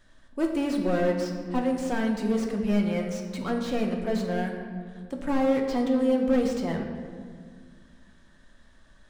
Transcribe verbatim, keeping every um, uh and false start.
With these words, having signed to his companions to unchain the prisoner, the prior tenderly embraced him,